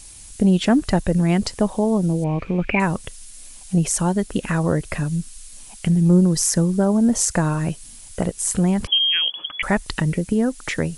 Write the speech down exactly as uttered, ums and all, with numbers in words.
Then he jumped up and ran to the hole in the wall to look out, and he saw that the hour had come, and the moon was so low in the sky that it slanted and crept under the oak tree.